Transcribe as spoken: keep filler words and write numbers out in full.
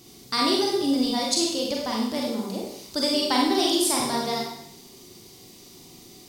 அனைவரும் இந்த நிகழ்ச்சியை கேட்டு பயன்பெறுமாறு புதுகை பண்பலையை சார்பாக